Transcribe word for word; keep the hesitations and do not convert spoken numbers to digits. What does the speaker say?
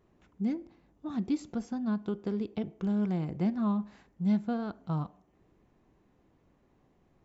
then !wah! this person ah totally act blur leh then hor never uh